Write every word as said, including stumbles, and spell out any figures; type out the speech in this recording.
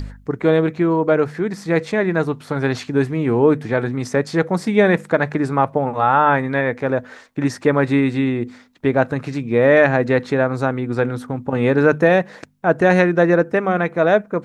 Porque eu lembro que o Battlefield você já tinha ali nas opções, acho que dois mil e oito, já dois mil e sete, já conseguia, né, ficar naqueles mapas online, né, aquela, aquele esquema de, de, de pegar tanque de guerra, de atirar nos amigos ali, nos companheiros, até, até a realidade era até maior naquela época,